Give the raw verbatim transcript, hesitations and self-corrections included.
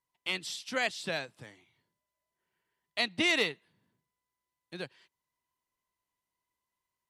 and stretched that thing and did it.